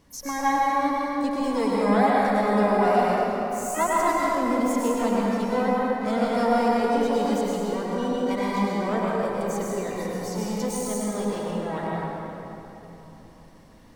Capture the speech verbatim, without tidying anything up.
Smart icon, you can either ignore it and then it'll go away. Sometimes you can hit escape on your keyboard and it'll go away. It usually just keep working, and as you ignore it, it disappears. So you just simply ignore it.